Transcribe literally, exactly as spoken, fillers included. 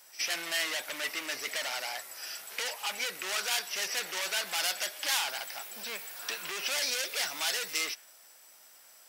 में या कमेटी में जिक्र आ रहा है, तो अब ये दो हज़ार छह से दो हज़ार बारह तक क्या आ रहा था जी। तो दूसरा ये कि हमारे देश